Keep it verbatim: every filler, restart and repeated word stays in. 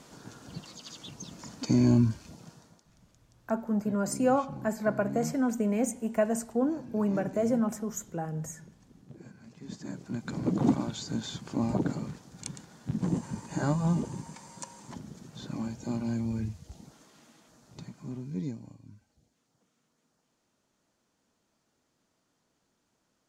Damn. A continuació, es reparteixen els diners i cadascun ho inverteix en els seus plans. I just happened to come across this flock of Hello. So I thought I would take a little video of them.